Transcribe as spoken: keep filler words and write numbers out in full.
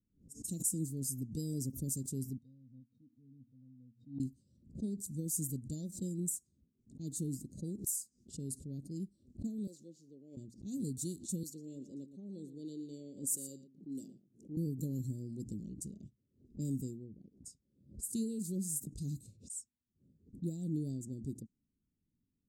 Texans versus the Bills. Of course, I chose the Bills. I keep rooting for them low-key. Colts versus the Dolphins. I chose the Colts. Chose correctly. Cardinals versus the Rams. I legit chose the Rams, and the Cardinals went in there and said, no, we're going home with the win today. And they were right. Steelers versus the Packers. Y'all knew I was going to pick the